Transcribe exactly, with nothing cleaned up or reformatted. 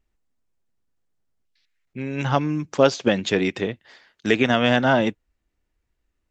हम्म, हम first bencher ही थे, लेकिन हमें है ना